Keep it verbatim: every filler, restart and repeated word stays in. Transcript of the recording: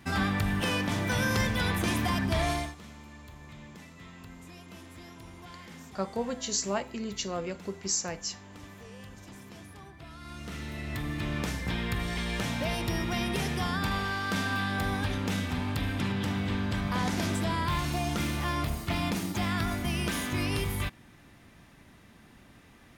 Какого числа или человеку писать?